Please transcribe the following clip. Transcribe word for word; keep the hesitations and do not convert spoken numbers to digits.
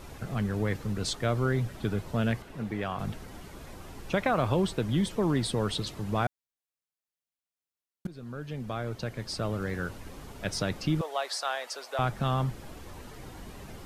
on your way from discovery to the clinic and beyond. Check out a host of useful resources for bio Emerging Biotech Accelerator at cytiva life sciences dot com